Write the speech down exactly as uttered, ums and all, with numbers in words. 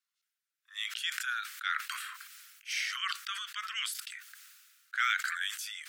Никита Карпов. Чёртовы подростки. Как найти их?